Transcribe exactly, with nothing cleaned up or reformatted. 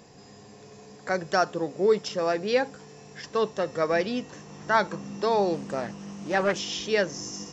когда другой человек что-то говорит так долго. Я вообще